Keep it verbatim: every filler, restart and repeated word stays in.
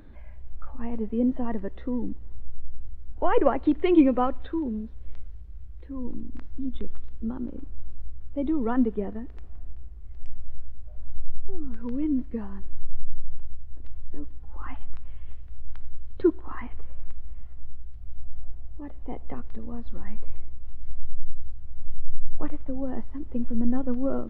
Quiet as the inside of a tomb. Why do I keep thinking about tombs? Tombs, Egypt, mummies. They do run together. Oh, the wind's gone. But it's so quiet. Too quiet. What if that doctor was right? What if there were something from another world